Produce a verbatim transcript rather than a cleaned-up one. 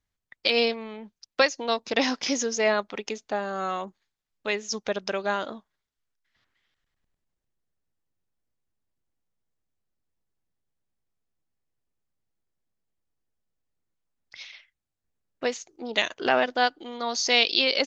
Em, pues no creo que eso sea porque está pues súper drogado. Pues mira, la verdad no sé. Y